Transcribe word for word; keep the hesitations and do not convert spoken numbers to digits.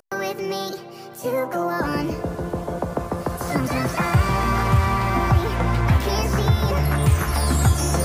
with me to go on. Sometimes I